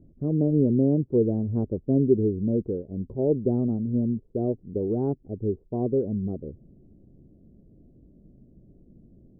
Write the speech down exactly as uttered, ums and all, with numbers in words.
How many a man for then hath offended his Maker, and called down on himself the wrath of his father and mother?